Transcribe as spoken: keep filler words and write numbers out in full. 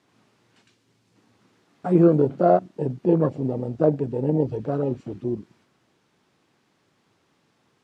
Ahí es donde está el tema fundamental que tenemos de cara al futuro.